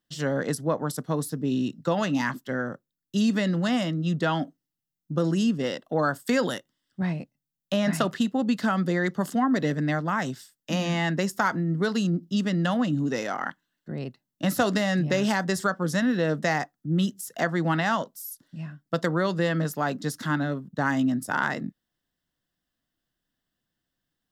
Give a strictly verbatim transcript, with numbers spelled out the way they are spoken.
is what we're supposed to be going after, even when you don't believe it or feel it. Right. And right. so people become very performative in their life, and they stop really even knowing who they are. Agreed. And so then yeah. they have this representative that meets everyone else. Yeah. But the real them is like just kind of dying inside.